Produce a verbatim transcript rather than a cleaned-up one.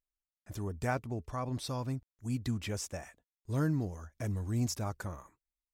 And through adaptable problem solving, we do just that. Learn more at marines dot com.